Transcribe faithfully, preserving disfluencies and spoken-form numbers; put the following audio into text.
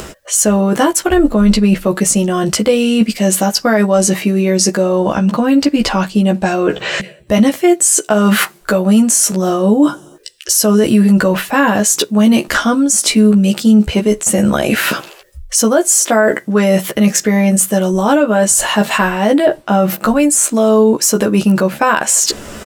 So that's what I'm going to be focusing on today, because that's where I was a few years ago. I'm going to be talking about benefits of going slow so that you can go fast when it comes to making pivots in life. So let's start with an experience that a lot of us have had of going slow so that we can go fast.